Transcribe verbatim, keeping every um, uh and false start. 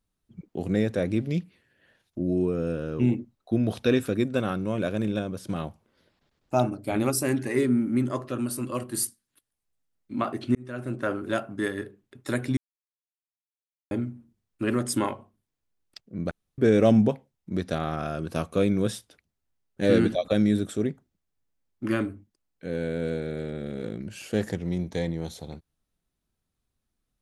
اغنيه تعجبني و- امم وتكون مختلفه جدا عن نوع الاغاني اللي انا بسمعه. فاهمك. يعني مثلا انت ايه، مين اكتر مثلا ارتست مع اتنين تلاته انت لا ب- التراك ليه، فاهم، من غير ما تسمعه؟ بحب رامبا بتاع بتاع كاين ويست، آه، بتاع امم كاين ميوزك سوري. جامد. آه، مش فاكر مين تاني مثلا.